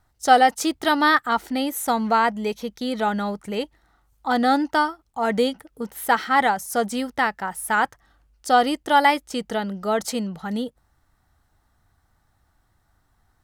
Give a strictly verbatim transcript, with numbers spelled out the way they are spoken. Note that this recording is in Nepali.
चलचित्रमा आफ्नै संवाद लेखेकी रनौतले अनन्त, अडिग, उत्साह र सजीवताका साथ चरित्रलाई चित्रण गर्छिन् भनी